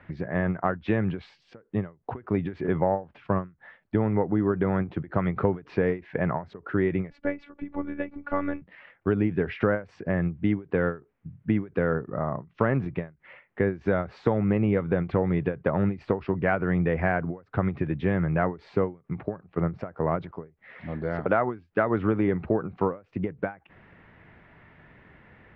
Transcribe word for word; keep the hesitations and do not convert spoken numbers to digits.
And our gym just, you know, quickly just evolved from doing what we were doing to becoming COVID safe, and also creating a space for people that they can come and relieve their stress and be with their be with their uh, friends again. Because uh, so many of them told me that the only social gathering they had was coming to the gym, and that was so important for them psychologically. No doubt. So that was that was really important for us to get back